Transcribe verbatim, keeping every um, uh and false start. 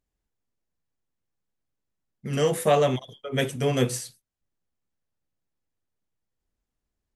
Não fala mal do McDonald's.